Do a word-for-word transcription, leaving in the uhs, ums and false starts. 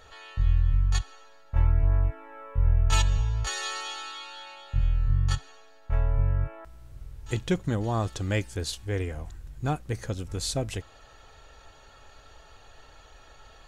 It took me a while to make this video, not because of the subject,